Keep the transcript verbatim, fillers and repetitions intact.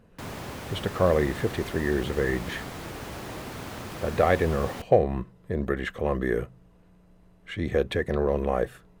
Mister Carley, fifty-three years of age, uh, died in her home in British Columbia. She had taken her own life.